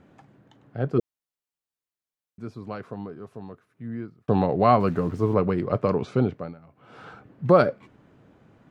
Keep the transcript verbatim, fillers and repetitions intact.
I had to. This was like from from a few years, from a while ago, because I was like, wait, I thought it was finished by now. But